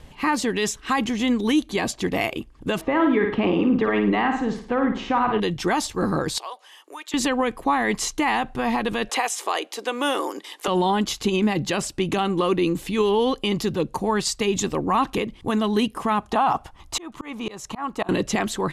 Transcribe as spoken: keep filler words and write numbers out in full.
hazardous hydrogen leak yesterday. The failure came during NASA's third shot at a dress rehearsal, which is a required step ahead of a test flight to the moon. The launch team had just begun loading fuel into the core stage of the rocket when the leak cropped up. Two previous countdown attempts were